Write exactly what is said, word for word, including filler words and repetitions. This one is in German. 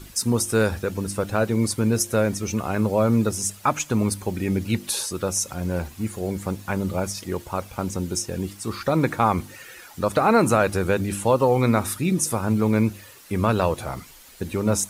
Jetzt musste der Bundesverteidigungsminister inzwischen einräumen, dass es Abstimmungsprobleme gibt, sodass eine Lieferung von einunddreißig Leopard-Panzern bisher nicht zustande kam. Und auf der anderen Seite werden die Forderungen nach Friedensverhandlungen immer lauter. Mit Jonas